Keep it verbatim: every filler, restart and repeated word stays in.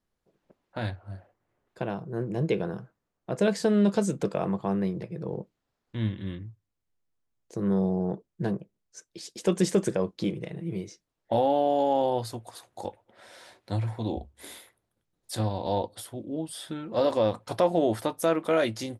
はいはい。から、なん、なんていうかな。アトラクションの数とかはあんま変わんないんだけど、うんうん。その、なんか、ひ一つ一つが大きいみたいなイメージ。ああ、そっかそっか。なるほど。じゃあ、そうする。あ、だから片方二つあるから一日